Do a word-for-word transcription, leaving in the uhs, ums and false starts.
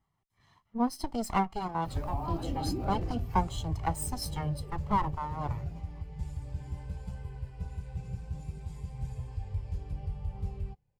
Most of these archaeological features likely functioned as cisterns for potable water.